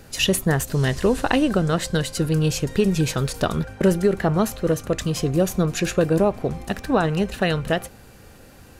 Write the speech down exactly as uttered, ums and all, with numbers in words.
szesnaście metrów, a jego nośność wyniesie pięćdziesiąt ton. Rozbiórka mostu rozpocznie się wiosną przyszłego roku. Aktualnie trwają prace